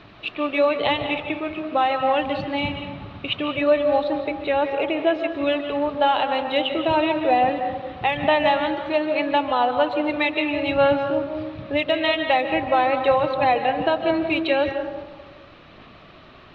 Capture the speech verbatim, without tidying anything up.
Studios and distributed by Walt Disney Studios Motion Pictures. It is the sequel to The Avengers twenty twelve and the eleventh film in the Marvel Cinematic Universe. Written and directed by Joss Whedon, the film features